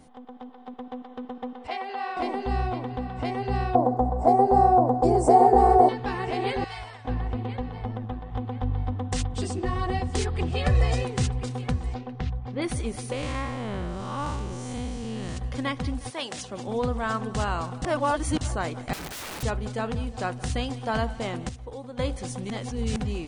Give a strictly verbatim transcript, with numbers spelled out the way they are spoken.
This is Sam, connecting saints from all around the world. So what is the website? w w w dot saint dot f m for all the latest minutes news.